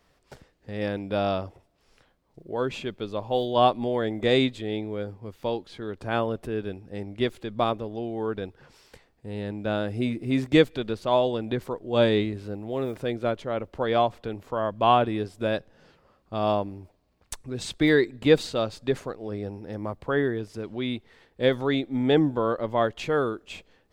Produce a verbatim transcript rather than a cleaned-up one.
And uh, worship is a whole lot more engaging with, with folks who are talented and, and gifted by the Lord. And and uh, he He's gifted us all in different ways. And one of the things I try to pray often for our body is that um, the Spirit gifts us differently. And, and my prayer is that we, every member of our church,